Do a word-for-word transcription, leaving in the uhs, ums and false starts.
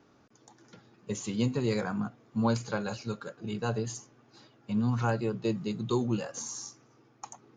El siguiente diagrama muestra a las localidades en un radio de de Douglas.